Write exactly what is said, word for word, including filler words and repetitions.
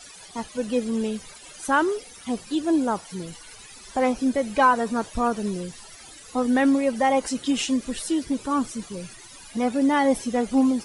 have forgiven me. Some have even loved me. But I think that God has not pardoned me, for the memory of that execution pursues me constantly, and every night I see that woman's